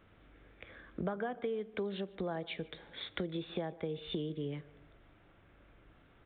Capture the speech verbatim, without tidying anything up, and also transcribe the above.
Богатые тоже плачут. сто десятая серия.